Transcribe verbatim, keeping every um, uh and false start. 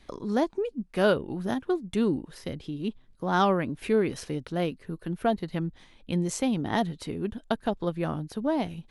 "Let me go, that will do," said he, glowering furiously at Lake, who confronted him in the same attitude a couple of yards away.